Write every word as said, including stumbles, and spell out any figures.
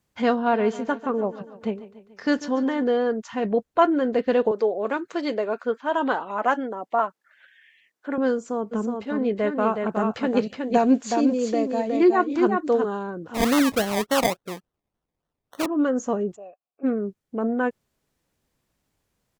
대화를 시작한 것 같아. 그전에는 잘 못 봤는데 그리고도 어렴풋이 내가 그 사람을 알았나 봐. 그러면서 남편이 내가, 아, 남편이, 남친이 내가 일 년 반 동안 안 온 게 알더라고. 그러면서 이제, 음, 만나